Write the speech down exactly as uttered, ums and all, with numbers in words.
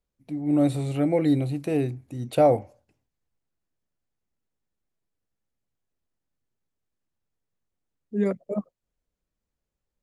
uno de esos remolinos y te y chao. Ya.